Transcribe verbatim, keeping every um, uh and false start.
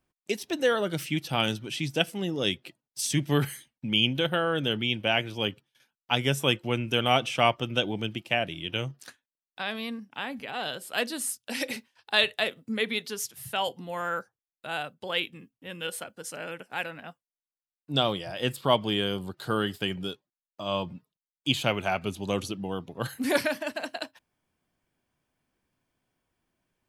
it's been there like a few times, but she's definitely like super mean to her, and they're mean back. Is like, I guess like when they're not shopping, that woman be catty, you know? I mean, I guess I just, I, I maybe it just felt more uh, blatant in this episode. I don't know. No, yeah, it's probably a recurring thing that um, each time it happens, we'll notice it more and more.